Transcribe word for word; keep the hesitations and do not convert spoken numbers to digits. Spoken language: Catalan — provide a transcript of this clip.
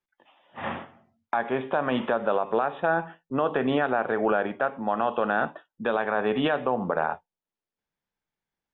Aquesta meitat de la plaça no tenia la regularitat monòtona de la graderia d'ombra.